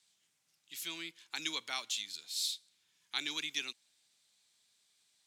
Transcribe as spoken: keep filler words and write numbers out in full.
You feel me? I knew about Jesus. I knew what he did.